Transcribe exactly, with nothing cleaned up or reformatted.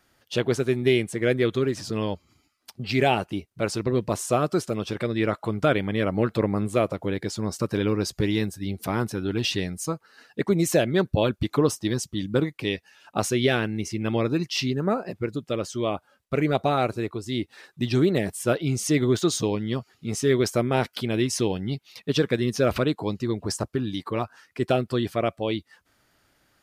c'è questa tendenza, i grandi autori si sono girati verso il proprio passato e stanno cercando di raccontare in maniera molto romanzata quelle che sono state le loro esperienze di infanzia e adolescenza, e quindi Sammy è un po' il piccolo Steven Spielberg che a sei anni si innamora del cinema e per tutta la sua prima parte così di giovinezza insegue questo sogno, insegue questa macchina dei sogni e cerca di iniziare a fare i conti con questa pellicola che tanto gli farà poi